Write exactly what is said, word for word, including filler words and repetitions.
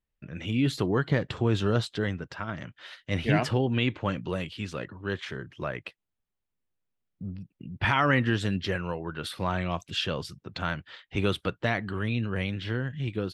and he used to work at Toys R Us during the time. And he yeah. told me point blank, he's like, Richard, like, Power Rangers in general were just flying off the shelves at the time. He goes, but that Green Ranger, he goes,